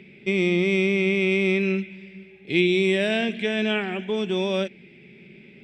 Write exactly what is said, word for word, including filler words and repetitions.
إياك نعبد